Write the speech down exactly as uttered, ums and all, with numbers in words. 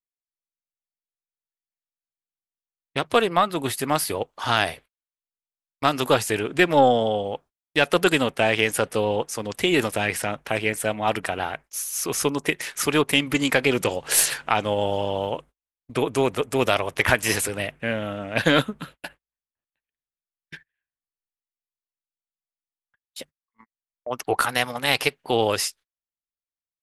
やっぱり満足してますよ。はい。満足はしてる。でも、やった時の大変さと、その手入れの大変さ、大変さもあるから、そ、そのて、それを天秤にかけると、あのーど、どう、どどうだろうって感じですよね。うん。お、お金もね、結構し